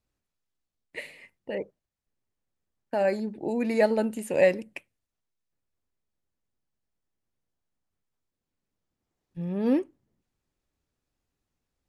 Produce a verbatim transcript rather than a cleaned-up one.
طيب. طيب قولي يلا انتي سؤالك. مم.